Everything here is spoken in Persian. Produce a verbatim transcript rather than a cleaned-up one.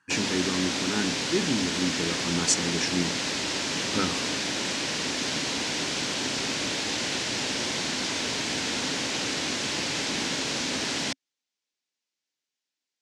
شون پیدا میکنن بدون اینکه بخوان مسائلشون